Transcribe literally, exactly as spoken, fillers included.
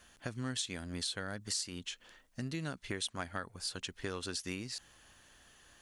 Have mercy on me, sir, I beseech, and do not pierce my heart with such appeals as these.